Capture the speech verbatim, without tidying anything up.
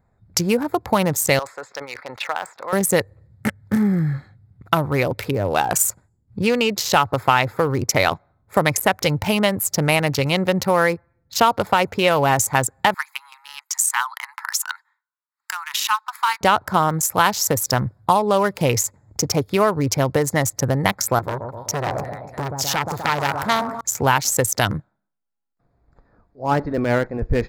Do you have a point of sale system you can trust, or is it a real P O S? You need Shopify for retail. From accepting payments to managing inventory, Shopify P O S has everything you need to sell in person. Go to shopify.com slash system, all lowercase, to take your retail business to the next level today. That's shopify.com slash system. Why did American officials